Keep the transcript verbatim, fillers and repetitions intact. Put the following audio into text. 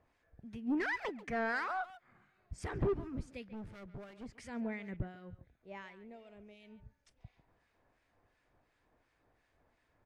Not a girl. Some people mistake me for a boy just because I'm wearing a bow. Yeah, you know what I mean.